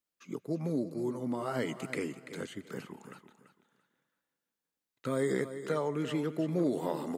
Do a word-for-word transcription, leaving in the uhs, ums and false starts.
joku muu kuin oma äiti keittäisi perunat. Tai että olisi joku muu hahmo